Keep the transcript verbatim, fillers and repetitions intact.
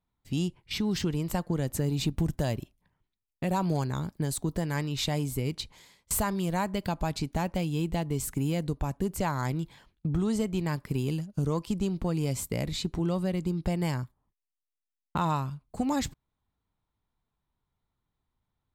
fi și ușurința curățării și purtării. Ramona, născută în anii șaizeci, s-a mirat de capacitatea ei de a descrie după atâția ani bluze din acril, rochii din poliester și pulovere din penea. A, cum aș